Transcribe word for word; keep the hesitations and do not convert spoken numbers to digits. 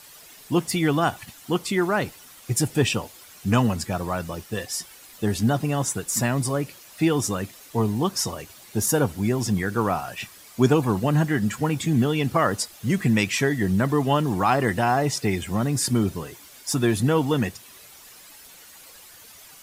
Look to your left. Look to your right. It's official. No one's got a ride like this. There's nothing else that sounds like, feels like, or looks like the set of wheels in your garage. With over one hundred twenty-two million parts, you can make sure your number one ride or die stays running smoothly. So there's no limit